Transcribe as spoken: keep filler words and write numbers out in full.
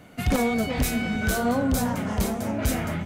It's gonna be alright.